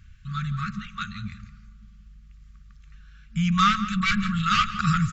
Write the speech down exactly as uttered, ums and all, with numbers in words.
तुम्हारी बात नहीं मानेंगे। ईमान के बाद जब लाम का हर्फ